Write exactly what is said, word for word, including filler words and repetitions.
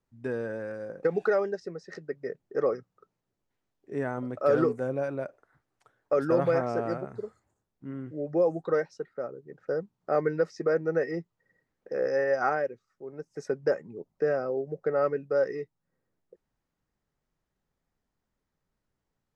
ده كان ممكن اعمل نفسي مسيح الدجال، ايه رايك؟ ايه يا عم اقول الكلام له ده؟ لا لا اقول لهم هيحصل ايه بصراحة. بكره، مم. وبكره يحصل فعلا يعني، فاهم؟ اعمل نفسي بقى ان انا ايه، آه عارف، والناس تصدقني وبتاع، وممكن اعمل بقى ايه